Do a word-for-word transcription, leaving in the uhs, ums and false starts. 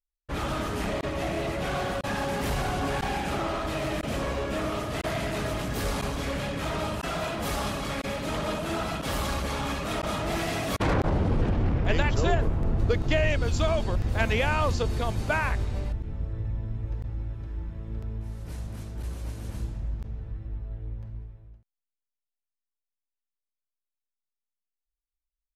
And that's it. The game is over, and the Owls have come back.